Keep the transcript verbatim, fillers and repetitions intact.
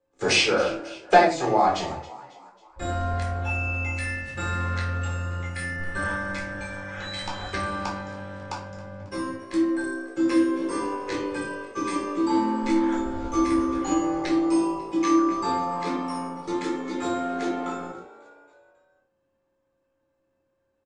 For sure. Thanks for watching.